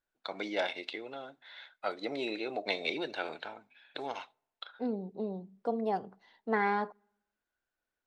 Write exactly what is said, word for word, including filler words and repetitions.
Còn bây giờ thì, kiểu, nó, ừ, giống như, kiểu, một ngày nghỉ bình thường thôi, đúng hông? Ừm, ừm, công nhận. Mà